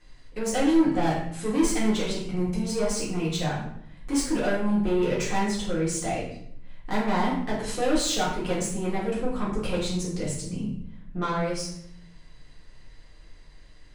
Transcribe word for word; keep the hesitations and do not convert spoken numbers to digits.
It was evident that, for this energetic and enthusiastic nature, this could only be a transitory state, and that, at the first shock against the inevitable complications of destiny, Marius